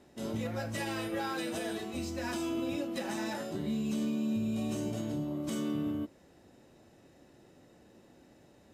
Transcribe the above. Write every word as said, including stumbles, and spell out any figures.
Get my time rolling, well at least I will die free.